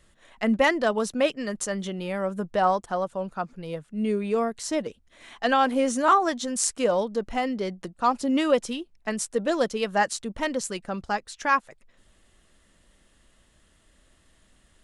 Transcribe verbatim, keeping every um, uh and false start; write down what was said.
And Benda was maintenance engineer of the Bell Telephone Company of New York City, and on his knowledge and skill depended the continuity and stability of that stupendously complex traffic.